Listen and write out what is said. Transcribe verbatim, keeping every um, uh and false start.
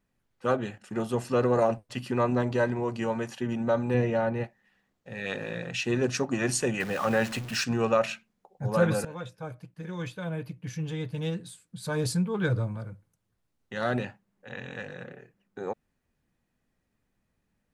Tabii filozofları var. Antik Yunan'dan gelme o geometri bilmem ne yani e, şeyleri çok ileri seviye. Yani analitik düşünüyorlar E tabii olayları. savaş taktikleri o işte analitik düşünce yeteneği sayesinde oluyor adamların. Yani e,